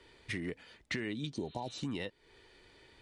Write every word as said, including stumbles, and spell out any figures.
至一九八七年。